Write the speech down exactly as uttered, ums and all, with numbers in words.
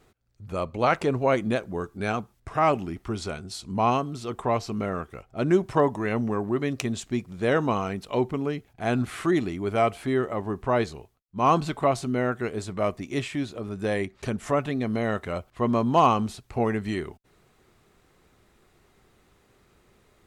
The Black and White Network now proudly presents Moms Across America, a new program where women can speak their minds openly and freely without fear of reprisal. Moms Across America is about the issues of the day confronting America from a mom's point of view.